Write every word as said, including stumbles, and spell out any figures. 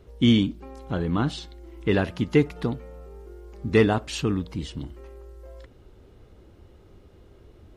y, además, el arquitecto del absolutismo.